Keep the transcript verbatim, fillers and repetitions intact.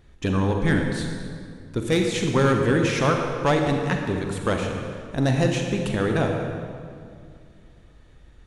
General appearance. The face should wear a very sharp, bright, and active expression, and the head should be carried up.